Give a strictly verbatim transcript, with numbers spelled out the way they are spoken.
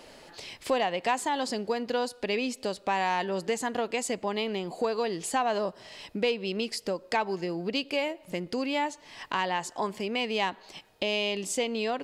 Fuera de casa, los encuentros previstos para los de San Roque se ponen en juego el sábado. Baby mixto Cabu de Ubrique, Centurias, a las once y media. El senior